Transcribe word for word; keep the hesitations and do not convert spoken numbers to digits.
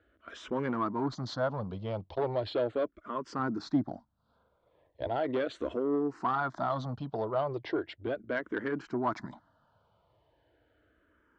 I swung into my bosun's saddle and began pulling myself up outside the steeple. And I guess the whole five thousand people around the church bent back their heads to watch me.